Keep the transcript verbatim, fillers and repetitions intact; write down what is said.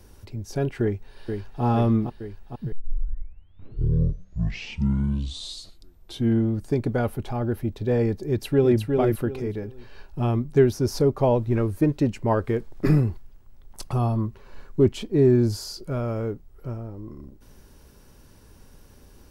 nineteenth century. Um, to think about photography today, it, it's really it's really bifurcated. Um, there's the so-called, you know, vintage market, um, which is uh, um,